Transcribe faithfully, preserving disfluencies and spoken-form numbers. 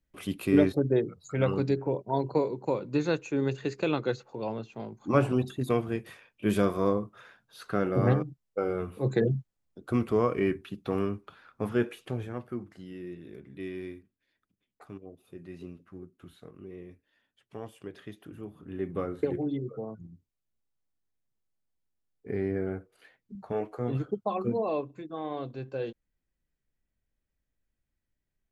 Tu l'as Appliquer. codé, tu l'as codé quoi? En quoi, quoi? Déjà, tu maîtrises quel langage de programmation, Moi, je premièrement? maîtrise en vrai le Java, Scala, Ouais. euh, Ok. comme toi, et Python. En vrai, Python, j'ai un peu oublié les comment on fait des inputs, tout ça, mais je pense que je maîtrise toujours les bases, les plus Verrouillé, quoi. bases. Et euh, quoi Et du encore? coup, Code. parle-moi plus en détail.